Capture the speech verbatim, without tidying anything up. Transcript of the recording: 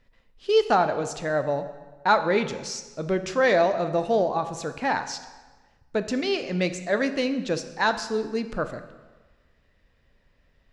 He thought it was terrible, outrageous, a betrayal of the whole officer caste. But to me, it makes everything just absolutely perfect.